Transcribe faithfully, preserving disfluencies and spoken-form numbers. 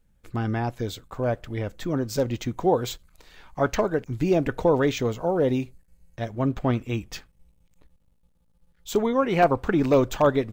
if my math is correct, we have two hundred seventy-two cores. Our target V M to core ratio is already at one point eight. So we already have a pretty low target